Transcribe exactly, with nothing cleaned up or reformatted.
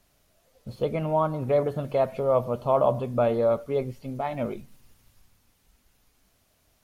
The second one is gravitational capture of a third object by a pre-existing binary.